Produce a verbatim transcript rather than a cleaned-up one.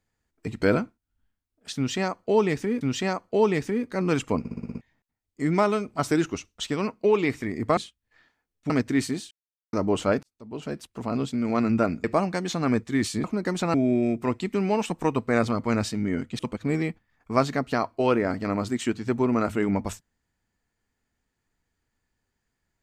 εκεί πέρα, στην ουσία όλοι οι εχθροί, στην ουσία όλοι οι εχθροί κάνουν το respawn. Ή μάλλον αστερίσκος. Σχεδόν όλοι οι εχθροί υπάρχουν που μετρήσεις τα boss fights. Τα boss fights προφανώς είναι one and done. Υπάρχουν κάποιες αναμετρήσεις, έχουν κάποιες ανα... που προκύπτουν μόνο στο πρώτο πέρασμα από ένα σημείο και στο παιχνίδι βάζει κάποια όρια για να μας δείξει ότι δεν μπορούμε να φύγουμε από αυτό.